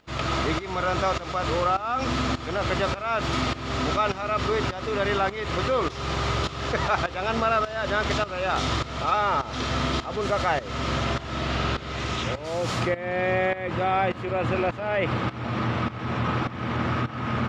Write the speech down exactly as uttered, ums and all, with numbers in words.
Pergi merantau tempat orang, kena kerja keras. Bukan harap duit jatuh dari langit, betul? Jangan marah saya, jangan kesal saya. Ah, abun kakai. Oke guys, sudah selesai.